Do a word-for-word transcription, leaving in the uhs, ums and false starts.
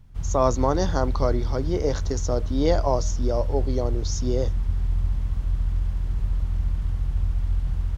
سازمان همکاریهای اقتصادی آسیا اقیانوسیه